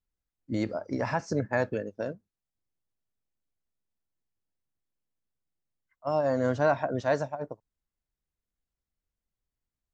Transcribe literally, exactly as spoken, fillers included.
يبقى يحسن من حياته يعني، فاهم؟ اه يعني أنا مش عايز مش عايز حاجه.